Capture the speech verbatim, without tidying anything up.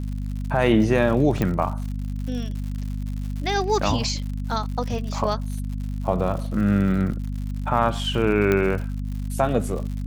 拍一件物品吧。嗯，那个物品是，哦 ，OK， 你说。好, 好的，嗯，它是三个字。